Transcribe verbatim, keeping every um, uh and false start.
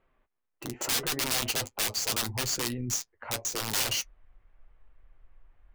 Die Völkergemeinschaft darf Saddam Husseins Katze im Waschbär